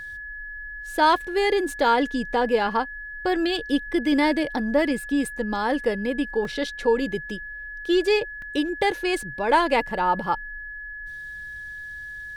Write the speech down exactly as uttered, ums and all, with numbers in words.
Software install कीता गेआ हा पर में इक दिनै दे अंदर इसगी इस्तेमाल करने दी कोशश छोड़ी दित्ती की जे इंटरफेस बड़ा गै खराब हा।